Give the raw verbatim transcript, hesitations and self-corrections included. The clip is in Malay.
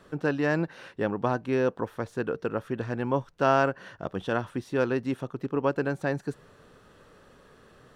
talian yang berbahagia Profesor Doktor Rafidah Hani Mokhtar, pensyarah fisiologi Fakulti Perubatan dan Sains Kesehatan